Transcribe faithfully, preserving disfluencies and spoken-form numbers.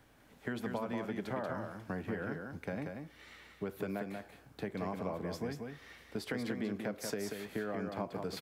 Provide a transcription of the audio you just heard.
Here's the, Here's body, the body of the guitar, of the guitar right, here, right here, okay, okay. with the, with neck, the neck taken, taken off it, obviously. obviously. The strings, the strings are being kept, kept safe here on top, top of this